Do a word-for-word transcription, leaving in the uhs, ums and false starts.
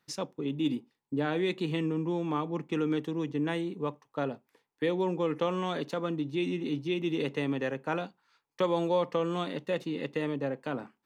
sappo e ɗiɗi njaweki hendu ndu ma ɓur kilometre uji nayi waktu kala. Pewol ngol tolno e caɓanɗe jeeɗiɗi e jeeɗiɗi e temedere kala. Toɓo ngo tolno e tati e temedere kala.